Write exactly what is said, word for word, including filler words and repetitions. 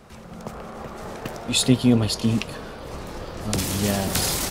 You sneaking on my sneak? Um, yes.